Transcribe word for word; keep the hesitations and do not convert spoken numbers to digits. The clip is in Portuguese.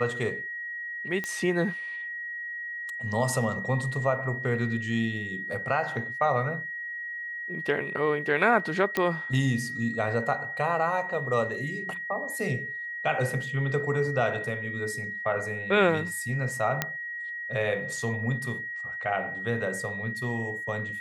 De quê? Medicina. Nossa, mano, quando tu vai pro período de. É prática que fala, né? Inter... O internato? Já tô. Isso, e ah, já tá. Caraca, brother. E fala assim, cara, eu sempre tive muita curiosidade. Eu tenho amigos assim que fazem Ah. medicina, sabe? É, sou muito, cara, de verdade, sou muito fã de